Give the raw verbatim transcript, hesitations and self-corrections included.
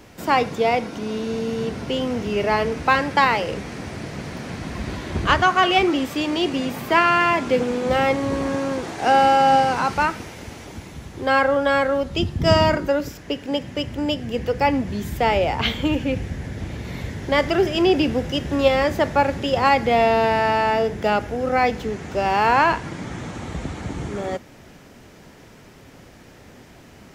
saja di pinggiran pantai. Atau kalian di sini bisa dengan uh, apa? naruh-naruh tikar, terus piknik-piknik gitu kan bisa ya. Nah terus ini di bukitnya seperti ada gapura juga. Nah